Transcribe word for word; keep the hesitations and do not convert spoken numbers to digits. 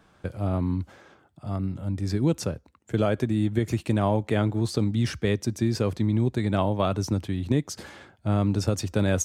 ähm, an, an diese Uhrzeit. Für Leute, die wirklich genau gern gewusst haben, wie spät es ist, auf die Minute genau, war das natürlich nichts. Ähm, das hat sich dann erst